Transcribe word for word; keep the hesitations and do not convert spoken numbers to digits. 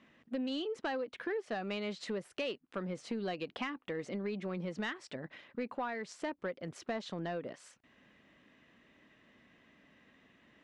The means by which Crusoe managed to escape from his two-legged captors and rejoin his master requires separate and special notice.